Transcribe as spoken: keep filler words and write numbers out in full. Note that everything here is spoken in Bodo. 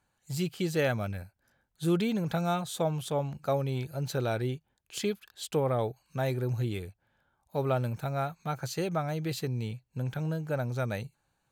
जिखिजायामानो, जुदि नोंथाङा सम-सम गावनि ओनसोलारि थ्रिफ्ट स्ट'रआव नायग्रोमहैयो, अब्ला नोंथाङा माखासे बाङाय बेसेननि नोंथांनो गोनां जानाय